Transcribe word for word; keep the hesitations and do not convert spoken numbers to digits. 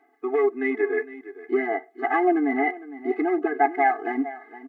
The world needed it. Yeah, so hang on a minute. You can all go back out then.